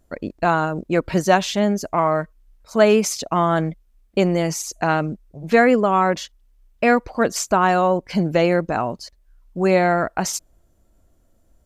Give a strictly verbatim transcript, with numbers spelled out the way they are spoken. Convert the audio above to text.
um, your possessions are placed on in this um, very large airport-style conveyor belt where a